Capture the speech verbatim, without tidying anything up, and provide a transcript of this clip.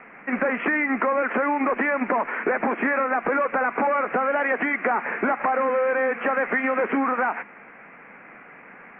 treinta y cinco del segundo tiempo, le pusieron la pelota a la puerta del área chica, la paró de derecha, definió de zurda.